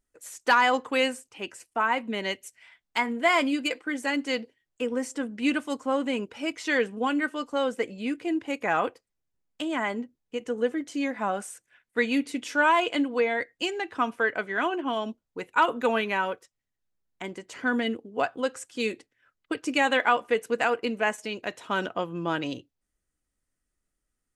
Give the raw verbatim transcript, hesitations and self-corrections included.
style quiz, takes five minutes, and then you get presented a list of beautiful clothing, pictures, wonderful clothes that you can pick out and get delivered to your house for you to try and wear in the comfort of your own home without going out, and determine what looks cute, put together outfits without investing a ton of money.